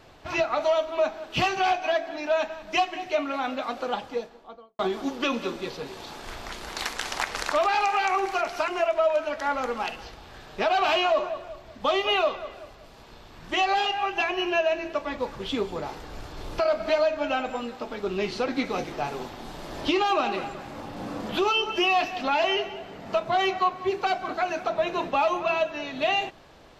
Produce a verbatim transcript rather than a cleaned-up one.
अदालतमा खेलरात राख्ने र David Cameron हामीले अन्तर्राष्ट्रिय अदालतमा उभ्याउँछौँ त्यसरी कबालमा आउँछ सामेर बाबुले कालहरू मारिन्छ हेर भाइ हो बहिनी हो बेलायतमा जानी नजानी तपाईँको खुसी हो कुरा तर बेलायतमा जान पाउने तपाईँको नैसर्गिक अधिकार हो किनभने जुन देशलाई तपाईँको पिता पुर्खाले तपाईँको बाबुबाजेले